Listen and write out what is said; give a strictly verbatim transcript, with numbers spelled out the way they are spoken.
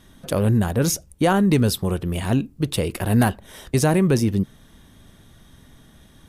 ጫውልና ደርስ የአንድ መስመር እድሜ ያህል ብቻ ይቀረናል የዛሬም በዚህ